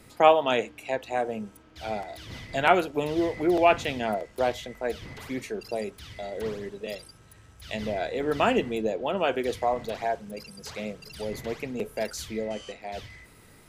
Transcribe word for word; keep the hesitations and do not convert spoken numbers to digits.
problem I kept having, uh, and I was when we were we were watching uh, Ratchet and Clank Future played uh, earlier today, and uh, it reminded me that one of my biggest problems I had in making this game was making the effects feel like they had